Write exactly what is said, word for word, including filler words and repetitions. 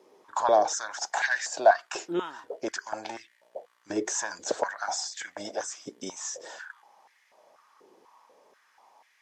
we call ourselves Christ-like, mm. it only makes sense for us to be as he is.